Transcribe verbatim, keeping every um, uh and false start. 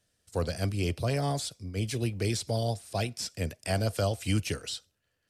For the N B A playoffs, Major League Baseball fights, and N F L futures.